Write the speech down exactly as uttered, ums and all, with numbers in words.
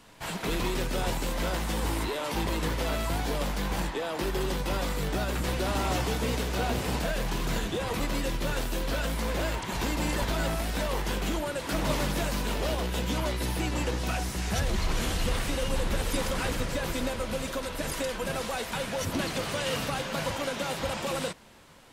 We be the best, best, yeah, we be the best, yeah, yeah, we be the best, best, yeah, we be the best, hey, yeah, we be the best, best, hey, we be the best, yo, you wanna come on and test, oh, you want to see we the best, hey, don't see that we're the best, yeah, so I suggest you never really come and test it, but otherwise I will smack your friends, fight like a full of dust, but I fall on the